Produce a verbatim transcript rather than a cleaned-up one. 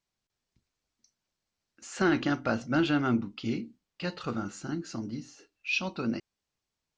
cinq impasse Benjamin Bouquet, quatre-vingt-cinq, cent dix Chantonnay